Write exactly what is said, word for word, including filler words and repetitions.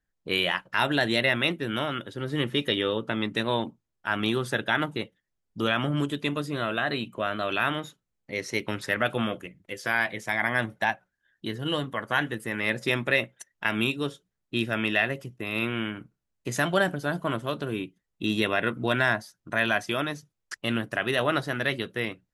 eh, ha- habla diariamente, ¿no? Eso no significa, yo también tengo amigos cercanos que duramos mucho tiempo sin hablar y cuando hablamos eh, se conserva como que esa, esa gran amistad. Y eso es lo importante, tener siempre amigos y familiares que estén, que sean buenas personas con nosotros y, y llevar buenas relaciones en nuestra vida. Bueno, sí, Andrés, yo te,